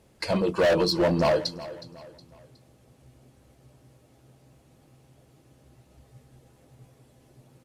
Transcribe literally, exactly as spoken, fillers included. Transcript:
Camel drivers one night.